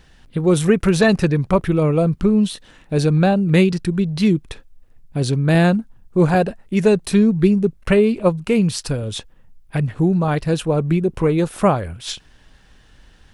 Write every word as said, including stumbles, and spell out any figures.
He was represented in popular lampoons as a man made to be duped, as a man who had hitherto been the prey of gamesters, and who might as well be the prey of friars.